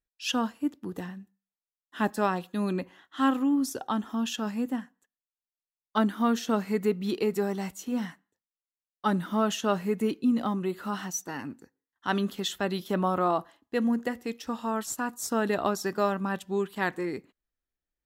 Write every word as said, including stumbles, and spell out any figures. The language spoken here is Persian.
شاهد بودند. حتی اکنون هر روز آنها شاهدند. آنها شاهد بی‌عدالتی هستند. آنها شاهد این آمریکا هستند. همین کشوری که ما را به مدت چهارصد سال آزگار مجبور کرده